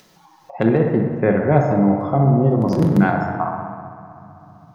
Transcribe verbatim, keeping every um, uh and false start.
Tḥella-t-id terbaɛt n uxxam n yilemẓi n Mεatqa.